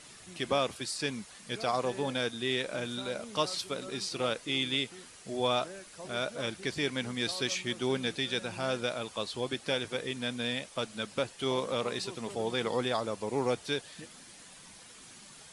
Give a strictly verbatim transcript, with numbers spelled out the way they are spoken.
كبار في السن يتعرضون للقصف الإسرائيلي، والكثير منهم يستشهدون نتيجة هذا القصف. وبالتالي فإنني قد نبهت رئيسة المفوضية العليا على ضرورة